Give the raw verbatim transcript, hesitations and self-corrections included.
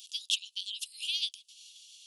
They'll drop out of her head.